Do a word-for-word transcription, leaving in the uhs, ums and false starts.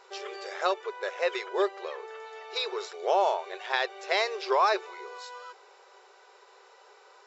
To help with the heavy workload, he was long and had ten drive wheels.